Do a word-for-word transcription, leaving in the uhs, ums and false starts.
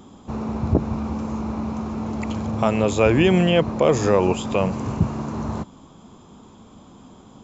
а назови мне пожалуйста